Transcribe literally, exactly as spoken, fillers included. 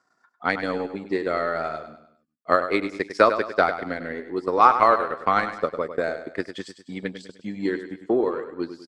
I know when we did our uh, our eighty-six Celtics documentary, it was a lot harder to find stuff like that because just even just a few years before, it was